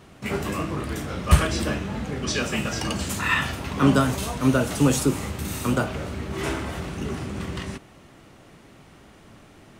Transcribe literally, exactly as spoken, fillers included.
I'm done. I'm done. Too much soup. I'm done.